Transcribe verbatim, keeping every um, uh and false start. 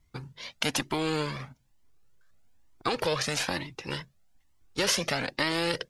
Que é tipo um. É um corte diferente, né? E assim, cara, é.